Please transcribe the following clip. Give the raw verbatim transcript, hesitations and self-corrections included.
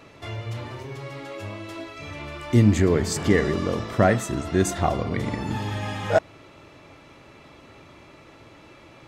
Enjoy scary low prices this Halloween.